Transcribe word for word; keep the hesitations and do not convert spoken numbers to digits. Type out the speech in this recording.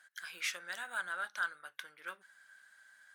Aha ishomero abaana bataano nibatungire obutimba.